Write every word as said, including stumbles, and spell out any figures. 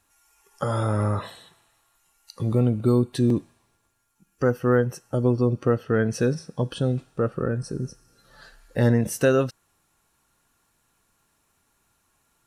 uh, I'm gonna go to preference, Ableton preferences, option preferences, and instead of